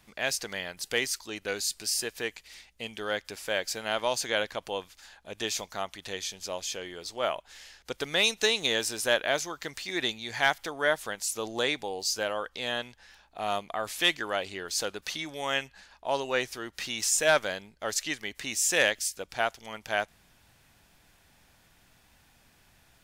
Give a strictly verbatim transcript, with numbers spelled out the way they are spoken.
estimands, basically those specific indirect effects. And I've also got a couple of additional computations I'll show you as well. But the main thing is, is that as we're computing, you have to reference the labels that are in um, our figure right here. So the P one all the way through P seven, or excuse me, P six, the path one, path